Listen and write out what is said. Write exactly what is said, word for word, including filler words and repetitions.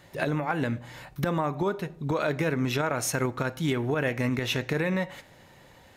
المعلم دما گوت گو اگر مجارا سروکاتی وره گنگشکرن